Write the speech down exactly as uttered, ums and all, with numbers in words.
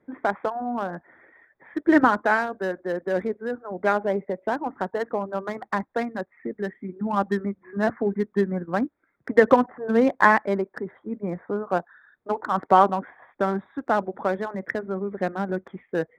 une façon, heu, supplémentaire de de de réduire nos gaz à effet de serre. On se rappelle qu'on a même atteint notre cible chez nous en deux mille dix-neuf au lieu de deux mille vingt, puis de continuer à électrifier, bien sûr, heu, nos transports. Donc c'est un super beau projet. On est très heureux vraiment là qu'il se